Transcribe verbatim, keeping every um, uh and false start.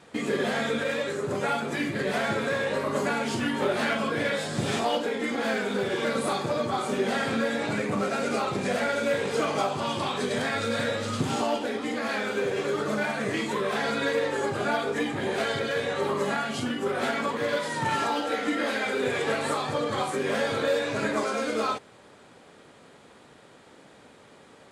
He can handle it, down the deep can handle it, down the street with a hammer, bitch. All day you can handle it. When the top of the box, you handle it. When they come down the block, you handle it. Jump out, pump out, you handle it. All day you can handle it. If we go down the heat, you can handle it. If we go down the deep, you can handle it. If we go down the street with a hammer, bitch. All day you can handle it. When the top of the box, you handle it. When they come down the block.